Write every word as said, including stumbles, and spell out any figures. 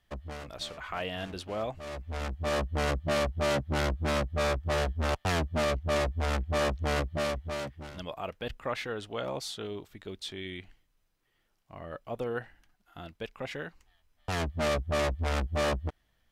And that sort of high end as well. And then we'll add a bit crusher as well. So if we go to our other and bit crusher,